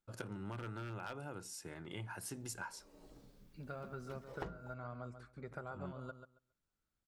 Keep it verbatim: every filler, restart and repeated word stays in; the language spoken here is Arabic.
اكتر من مره ان انا العبها، بس يعني ايه، حسيت بيس احسن. ده بالظبط اللي انا عملته، جيت العبها مم. اونلاين.